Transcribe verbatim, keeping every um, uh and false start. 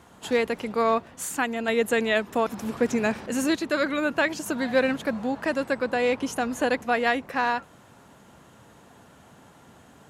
Czuję takiego ssania na jedzenie po dwóch godzinach. Zazwyczaj to wygląda tak, że sobie biorę na przykład bułkę, do tego daję jakiś tam serek, dwa jajka.